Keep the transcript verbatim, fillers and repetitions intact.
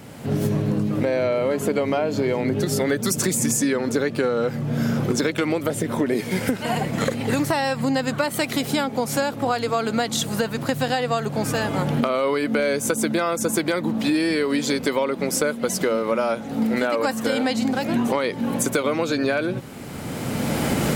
Mais euh, ouais, c'est dommage et on est tous, on est tous tristes ici. On dirait que, on dirait que le monde va s'écrouler. Et donc ça, vous n'avez pas sacrifié un concert pour aller voir le match. Vous avez préféré aller voir le concert. Euh, oui, ben ça c'est bien, ça s'est bien goupillé. Et oui, j'ai été voir le concert parce que voilà, on est. C'était quoi, c'était Imagine Dragons ? Oui, c'était vraiment génial.